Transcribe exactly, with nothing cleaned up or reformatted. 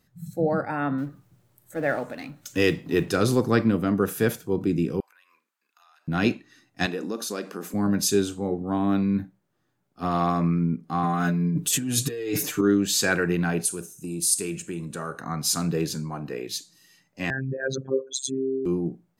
for um, for their opening. It it does look like November fifth will be the opening uh, night, and it looks like performances will run um, on Tuesday through Saturday nights, with the stage being dark on Sundays and Mondays. And as opposed to